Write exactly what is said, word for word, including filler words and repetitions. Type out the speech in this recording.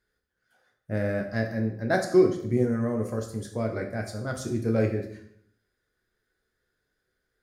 Uh, and, and and that's good to be in and around a first team squad like that. So I'm absolutely delighted